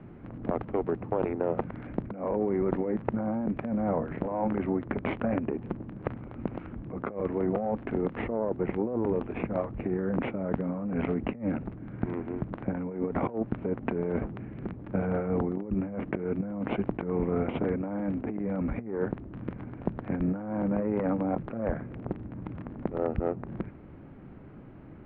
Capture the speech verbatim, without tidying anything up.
October twenty-ninth. No, we would wait nine, ten hours, as long as we could stand it. Because we want to absorb as little of the shock here in Saigon as we can. Mm-hmm. And we would hope that uh, uh, we wouldn't have to announce it till, uh, say, nine p m here and nine a m out there. Uh-huh.